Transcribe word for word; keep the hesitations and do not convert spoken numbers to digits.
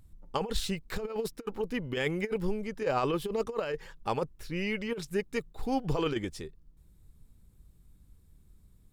আমার শিক্ষাব্যবস্থার প্রতি ব্যঙ্গের ভঙ্গিতে আলোচনা করায় আমার থ্রি ইডিয়টস দেখতে খুব ভালো লেগেছে।